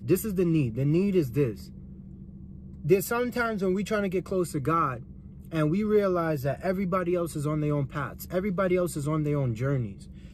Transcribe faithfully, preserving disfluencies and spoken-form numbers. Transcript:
This is the need. The need is this. There's sometimes when we're trying to get close to God and we realize that everybody else is on their own paths. Everybody else is on their own journeys.